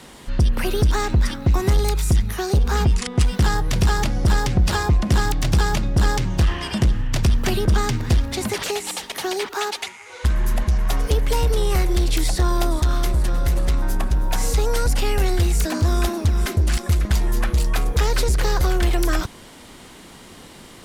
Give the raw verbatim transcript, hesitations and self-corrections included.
Pretty pop on the lips, curly pop, pop, pop, pop, pop, pop, pop, pop. Pretty pop, just a kiss, curly pop. Replay me, I need you so. Singles can't release alone. I just got rid of my